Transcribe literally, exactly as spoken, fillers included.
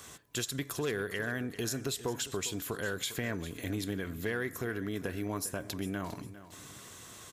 Just to be clear, Aaron isn't the spokesperson for Eric's family, and he's made it very clear to me that he wants that to be known.